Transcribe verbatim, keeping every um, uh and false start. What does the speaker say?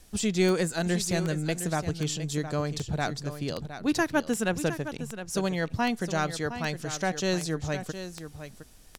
What you do is understand the mix of applications you're going to put out into the field. We talked about this in episode fifty. So when you're applying for jobs, you're applying for stretches, you're applying for